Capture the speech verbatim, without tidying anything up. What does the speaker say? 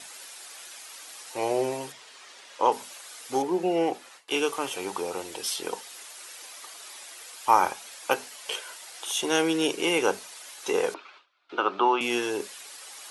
おー、あ、僕も映画鑑賞よくやるんですよ。はい。あ、ちなみに映画って、なんかどういう